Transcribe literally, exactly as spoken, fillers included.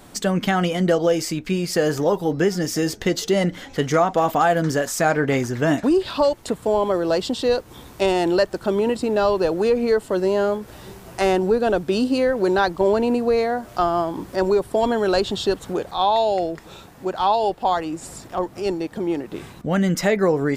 Stone County N double A C P says local businesses pitched in to drop off items at Saturday's event. We hope to form a relationship and let the community know that we're here for them and we're going to be here. We're not going anywhere, um, and we're forming relationships with all with all parties in the community. One integral